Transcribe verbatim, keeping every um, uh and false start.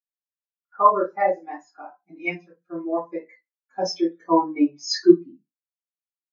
Culver's has a mascot, an anthropomorphic custard cone named Scoopy.